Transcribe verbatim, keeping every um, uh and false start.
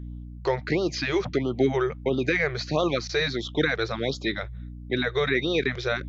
Konkreetse juhtumi puhul oli tegemist halvas seisus kurepesamastiga, mille korrigeerimise